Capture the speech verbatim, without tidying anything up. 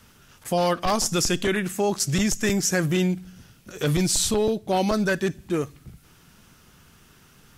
For us, the security folks, these things have been have been so common that it uh,